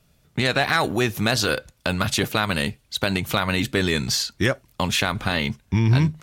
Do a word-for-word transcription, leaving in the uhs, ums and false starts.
Yeah, they're out with Mesut and Mathieu Flamini, spending Flamini's billions yep. on champagne mm-hmm. and